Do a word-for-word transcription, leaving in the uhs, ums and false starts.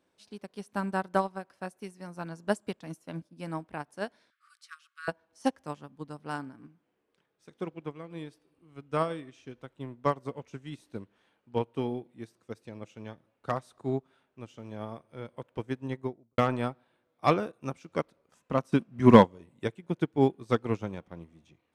Jeśli takie standardowe kwestie związane z bezpieczeństwem, higieną pracy, chociażby w sektorze budowlanym? Sektor budowlany jest, wydaje się, takim bardzo oczywistym, bo tu jest kwestia noszenia kasku, noszenia odpowiedniego ubrania, ale na przykład w pracy biurowej, jakiego typu zagrożenia pani widzi?